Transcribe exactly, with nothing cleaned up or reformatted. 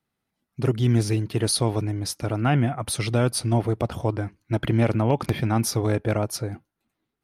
Другими заинтересованными сторонами обсуждаются новые подходы, например, налог на финансовые операции.